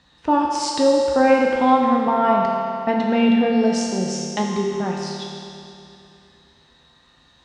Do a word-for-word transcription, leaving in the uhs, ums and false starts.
Thoughts still preyed upon her mind and made her listless and depressed.